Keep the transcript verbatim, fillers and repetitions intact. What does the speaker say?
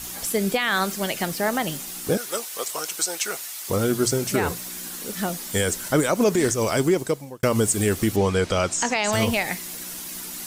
ups and downs when it comes to our money. Yeah, no, that's one hundred percent true. one hundred percent true. Yeah. Oh. Yes. I mean, I would love to hear. So I, we have a couple more comments in here, people on their thoughts. Okay, I so, want to hear.